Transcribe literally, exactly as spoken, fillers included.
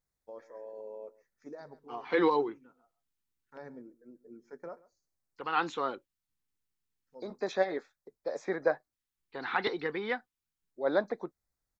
ستاشر في لعب اه كوره حلو كده قوي. جديده. فاهم ال- ال- الفكره؟ طب انا عندي سؤال، اتفضل. انت شايف التأثير ده كان حاجة إيجابية، ولا انت كنت